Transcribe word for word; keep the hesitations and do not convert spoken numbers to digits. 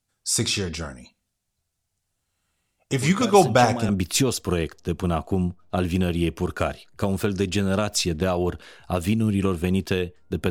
six-year journey. If you could go back and... cel mai ambițios proiect de până acum al vinăriei Purcari, ca un fel de generație de aur a vinurilor venite de pe